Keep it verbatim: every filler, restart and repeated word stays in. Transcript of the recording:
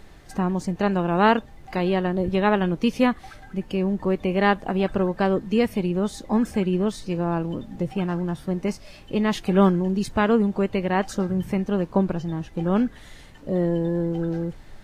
Estábamos entrando a grabar, caía la, llegaba la noticia de que un cohete Grad había provocado diez heridos, once heridos, llegaba, decían algunas fuentes, en Ashkelon. Un disparo de un cohete Grad sobre un centro de compras en Ashkelon. Eh,